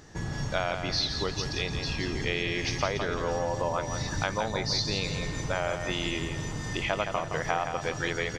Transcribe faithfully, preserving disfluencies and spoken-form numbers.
uh, be switched into a fighter role, although I'm, I'm only seeing uh, the, the helicopter half of it really.